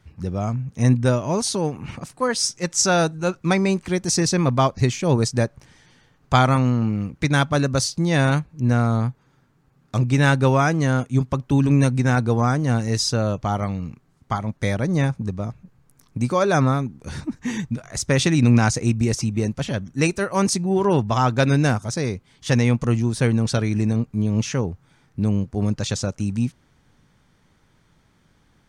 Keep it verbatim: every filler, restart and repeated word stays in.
Diba? And uh, also, of course, it's uh, the, my main criticism about his show is that parang pinapalabas niya na ang ginagawa niya, yung pagtulong na ginagawa niya is uh, parang parang pera niya, 'di ba? Hindi ko alam ha. Especially nung nasa A B S C B N pa siya. Later on siguro baka gano'n na kasi siya na yung producer ng sarili ng yung show nung pumunta siya sa T V.